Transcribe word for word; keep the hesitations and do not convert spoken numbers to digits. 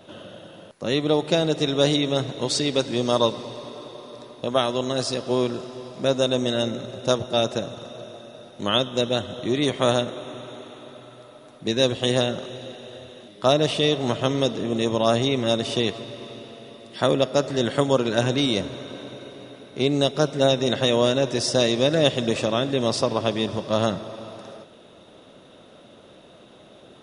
طيب لو كانت البهيمة أصيبت بمرض، فبعض الناس يقول بدلا من أن تبقى معذبة يريحها بذبحها. قال الشيخ محمد بن إبراهيم آل الشيخ حول قتل الحمر الأهلية: إن قتل هذه الحيوانات السائبة لا يحل شرعا لما صرح به الفقهاء.